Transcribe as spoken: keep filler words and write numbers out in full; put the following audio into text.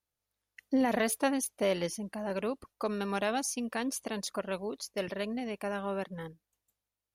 La resta d'esteles en cada grup commemorava cinc anys transcorreguts del regne de cada governant.